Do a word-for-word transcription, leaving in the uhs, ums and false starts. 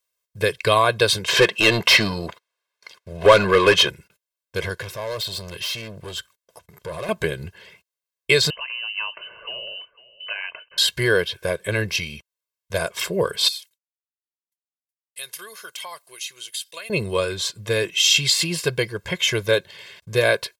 that God doesn't fit into one religion, that her Catholicism that she was brought up in isn't spirit, that energy, that force. And through her talk, what she was explaining was that she sees the bigger picture, that that